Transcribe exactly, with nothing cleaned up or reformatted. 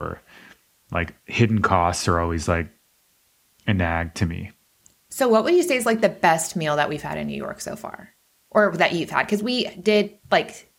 or like hidden costs are always like a nag to me. So what would you say is like the best meal that we've had in New York so far, or that you've had? Because we did like